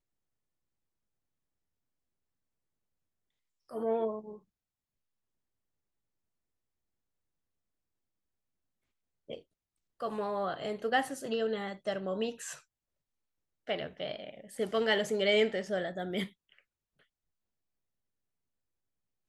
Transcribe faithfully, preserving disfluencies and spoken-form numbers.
Como, eh, como en tu caso sería una Thermomix, pero que se ponga los ingredientes sola también.